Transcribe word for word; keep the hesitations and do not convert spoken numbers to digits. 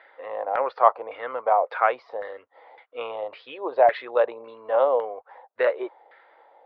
and I was talking to him about Tyson, and he was actually letting me know that it